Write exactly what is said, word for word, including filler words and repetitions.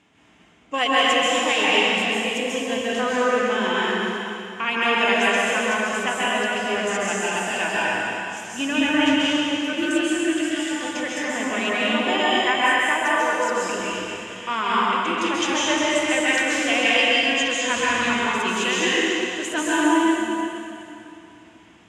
But to say, to take the third month, I know that I was somehow seven years or stuff. You know what I mean? For me, this is just a trick to my brain a little bit. That's, that's how it works for me. Um, I do touch my business every single day, just having a conversation with someone.